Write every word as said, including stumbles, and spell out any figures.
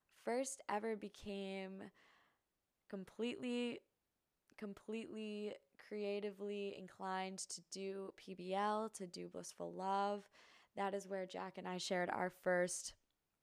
first ever became completely, completely creatively inclined to do P B L, to do Blissful Love. That is where Jack and I shared our first